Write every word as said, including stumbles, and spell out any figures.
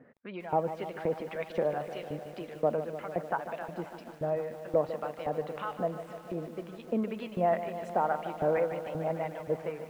you know, I was still a creative director and I still did a lot of the product side, but I just didn't know a lot about the other departments. In the, in the beginning, uh, in a startup, you know everything, and then obviously